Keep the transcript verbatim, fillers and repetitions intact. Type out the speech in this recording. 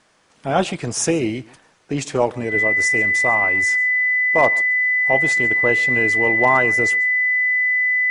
Now, as you can see, these two alternators are the same size, but obviously the question is, well, why is this